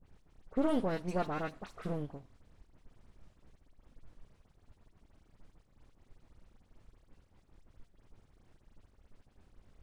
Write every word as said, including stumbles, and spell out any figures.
그런 거야. 네가 말한 딱 그런 거.